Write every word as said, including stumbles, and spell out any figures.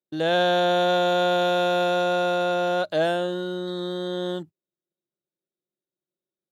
لا أنت